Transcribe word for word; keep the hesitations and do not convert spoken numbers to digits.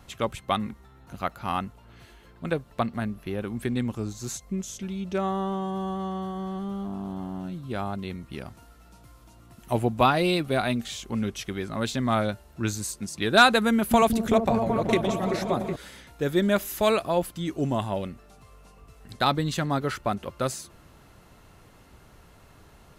Ich glaube, ich bann Rakan. Und er bannt mein Pferde. Und wir nehmen Resistance Leader. Ja, nehmen wir. Auch wobei, wäre eigentlich unnötig gewesen. Aber ich nehme mal Resistance Leader. Ja, der will mir voll auf die Kloppe hauen. Okay, bin ich mal gespannt. Der will mir voll auf die Umme hauen. Da bin ich ja mal gespannt, ob das...